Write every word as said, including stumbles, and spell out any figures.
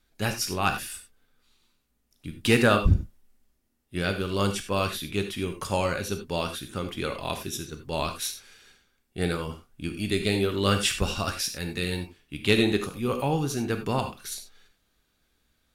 That's life. You get up, you have your lunch box, you get to your car as a box, you come to your office as a box, you know, you eat again your lunch box, and then you get in the car. You're always in the box.